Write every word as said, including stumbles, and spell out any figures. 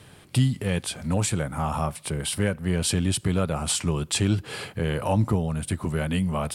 Fordi at Nordsjælland har haft svært ved at sælge spillere, der har slået til øh, omgående. Det kunne være en Ingvard